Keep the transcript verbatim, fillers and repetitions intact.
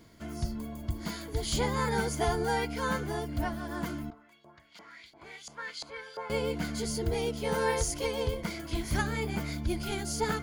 The shadows that lurk on the ground. It's much too late just to make your escape. Can't find it, you can't stop.